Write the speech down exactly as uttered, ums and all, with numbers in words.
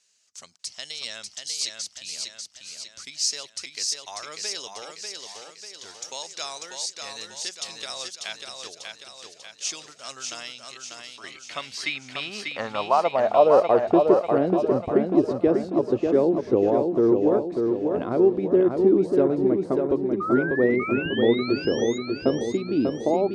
From ten a m to six p m Pre-sale tickets are available. They're twelve dollars and then fifteen dollars at the door. Children under nine get free. Come see me and a lot of my other artistic friends and previous guests of the show show off their work, and I will be there too, selling my comic book The Green Way and promoting the show. Come see me, Paul